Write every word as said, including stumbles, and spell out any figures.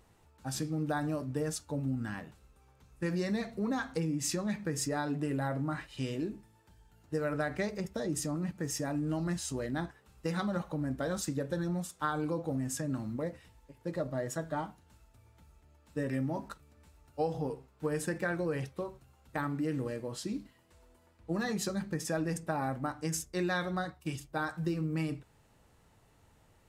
hacen un daño descomunal. Se viene una edición especial del arma Hell. De verdad que esta edición especial no me suena. Déjame en los comentarios si ya tenemos algo con ese nombre. Este que aparece acá, Teremok. Ojo, puede ser que algo de esto cambie luego, ¿sí? Una edición especial de esta arma es el arma que está de meta.